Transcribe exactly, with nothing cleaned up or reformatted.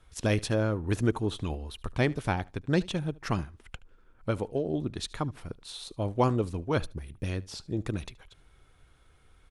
Its later rhythmical snores proclaimed the fact that nature had triumphed over all the discomforts of one of the worst-made beds in Connecticut.